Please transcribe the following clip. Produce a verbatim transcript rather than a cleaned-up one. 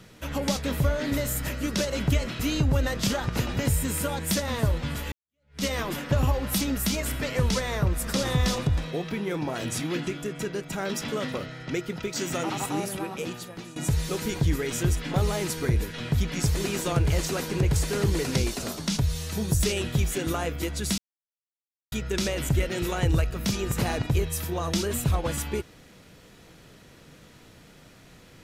A walking furnace, you better get D when I drop. This is our town. Down, the whole team's here spitting rounds, clown. Open your minds, you addicted to the Times Clever, making pictures on these leaves with H Ps. No picky racers, my line's greater. Keep these fleas on edge like an exterminator. Hussein keeps it live, get your keep the meds, get in line like a fiend's have. It's flawless how I spit.